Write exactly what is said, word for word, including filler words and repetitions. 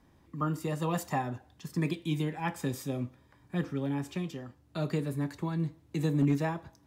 Burn C S O S tab, just to make it easier to access, so that's a really nice change here. Okay, this next one is in the News app.